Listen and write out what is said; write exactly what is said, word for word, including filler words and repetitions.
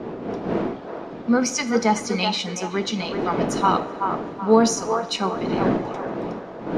Most of the destinations originate from its hub, Warsaw Chopidy Airport.